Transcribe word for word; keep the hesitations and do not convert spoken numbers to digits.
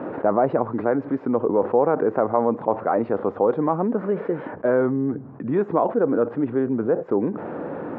Da war ich auch ein kleines bisschen noch überfordert, deshalb haben wir uns darauf geeinigt, dass wir es heute machen. Das ist richtig. Ähm, dieses Mal auch wieder mit einer ziemlich wilden Besetzung.